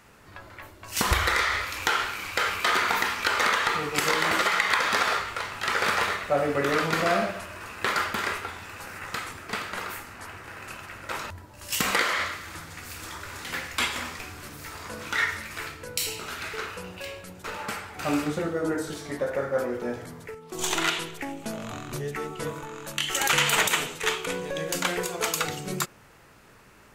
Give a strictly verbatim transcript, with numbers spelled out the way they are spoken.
काफी बढ़िया घूम रहा है। हम दूसरे फेवरेट से इसकी टक्कर कर लेते हैं। ये देखिए, ये देखिए